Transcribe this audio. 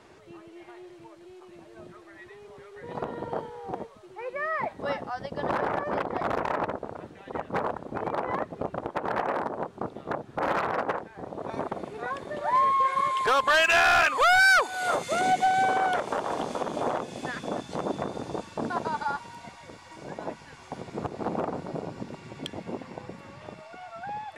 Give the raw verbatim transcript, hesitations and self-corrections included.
Hey, Dad! Wait, are they gonna go to the place? Go, Brandon! Woo!